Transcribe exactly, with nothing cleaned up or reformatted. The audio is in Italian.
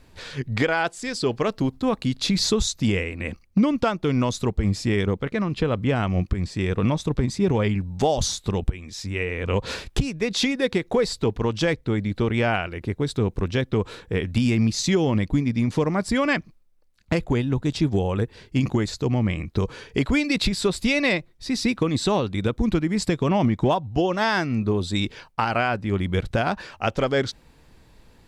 Grazie soprattutto a chi ci sostiene. Non tanto il nostro pensiero, perché non ce l'abbiamo un pensiero, il nostro pensiero è il vostro pensiero. Chi decide che questo progetto editoriale, che questo progetto eh, di emissione, quindi di informazione, è quello che ci vuole in questo momento. E quindi ci sostiene, sì sì, con i soldi, dal punto di vista economico, abbonandosi a Radio Libertà attraverso